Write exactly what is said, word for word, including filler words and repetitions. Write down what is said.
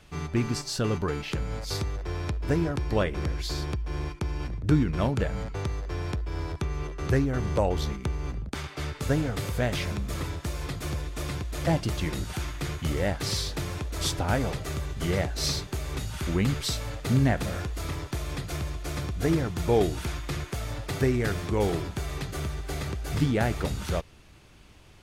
biggest celebrations. They are players. Do you know them? They are bossy. They are fashion. Attitude, yes. Style, yes. Wimps, never. They are bold. They are gold. The icons of